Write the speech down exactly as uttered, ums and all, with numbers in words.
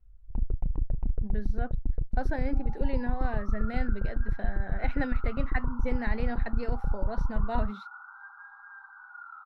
بالظبط. خاصة ان انت بتقولي ان هو زنان بجد، فاحنا محتاجين حد يزن علينا وحد يقف فوق راسنا اربعة وعشرين.